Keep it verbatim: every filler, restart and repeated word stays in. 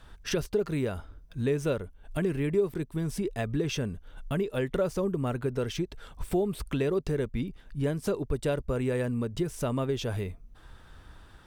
शस्त्रक्रिया, लेसर आणि रेडिओफ्रिक्वेन्सी ॲब्लेशन आणि अल्ट्रासाऊंड मार्गदर्शित फोम स्क्लेरोथेरपी यांचा उपचार पर्यायांमध्ये समावेश आहे.